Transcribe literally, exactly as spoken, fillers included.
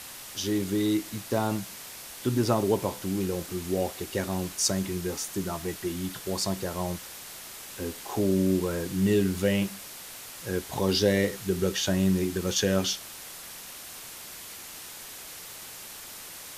G V, I T A M, tous des endroits partout. Et là, on peut voir que quarante-cinq universités dans vingt pays, trois cent quarante euh, cours, euh, mille vingt euh, projets de blockchain et de recherche.